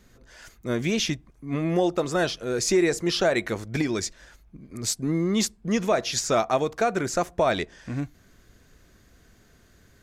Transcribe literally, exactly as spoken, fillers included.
вещи, мол, там, знаешь, серия смешариков длилась не, не два часа, а вот кадры совпали. Угу.